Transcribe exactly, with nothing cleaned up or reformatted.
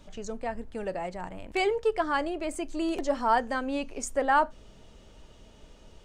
चीज़ों के आखिर क्यों लगाए जा रहे हैं। फिल्म की कहानी बेसिकली जहाद नामी एक इस्तिलाह